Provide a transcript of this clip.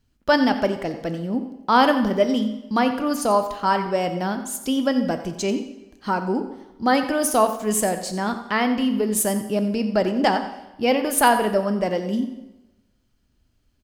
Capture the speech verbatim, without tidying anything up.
ಪನ್ನ ಪರಿಕಲ್ಪನೆಯು ಆರಂಭದಲ್ಲಿ Microsoft ಹಾರ್ಡ್ವೇರ್‌ನ Steven Bathiche ಹಾಗೂ ಮೈಕ್ರೋಸಾಫ್ಟ್ ರಿಸರ್ಚ್‌ನ ಆಂಡಿ ವಿಲ್ಸನ್ ಎಂಬಿಬ್ಬರಿಂದ ಎರಡು ಸಾವಿರದ ಒಂದರಲ್ಲಿ